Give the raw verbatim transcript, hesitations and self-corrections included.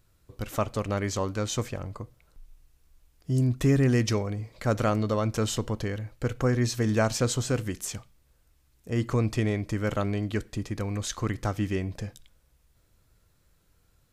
per far tornare i soldi al suo fianco. Intere legioni cadranno davanti al suo potere per poi risvegliarsi al suo servizio, e i continenti verranno inghiottiti da un'oscurità vivente.